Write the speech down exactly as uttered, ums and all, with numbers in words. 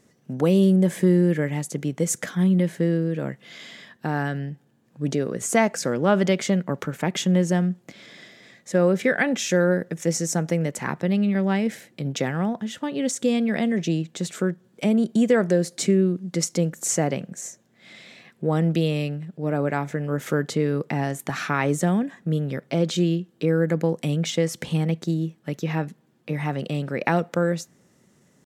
weighing the food, or it has to be this kind of food, or um, we do it with sex or love addiction or perfectionism. So if you're unsure if this is something that's happening in your life in general, I just want you to scan your energy just for any either of those two distinct settings. One being what I would often refer to as the high zone, meaning you're edgy, irritable, anxious, panicky, like you have, you're having angry outbursts.